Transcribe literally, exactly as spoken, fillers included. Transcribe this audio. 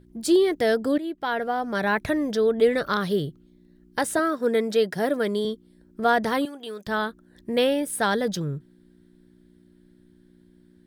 जीअं त गुड़ी पाड़वा मराठनि जो ॾिणु आहे, असां हुननि जे घरि वञी वाधायूं ॾियूं था नएं साल जूं।